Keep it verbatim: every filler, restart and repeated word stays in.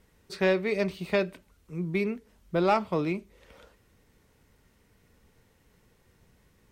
was heavy and he had been melancholy.